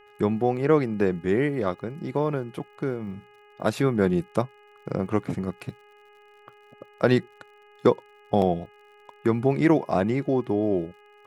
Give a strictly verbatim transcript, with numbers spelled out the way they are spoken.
연봉 일억인데 매일 야근? 이거는 조금 아쉬운 면이 있다. 난 그렇게 생각해. 아니, 여, 어, 연봉 일억 아니고도